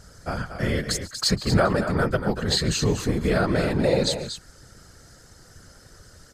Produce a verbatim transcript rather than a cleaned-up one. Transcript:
Ε, ξεκινάμε την ανταπόκρισή σου, Φίβια, με νέες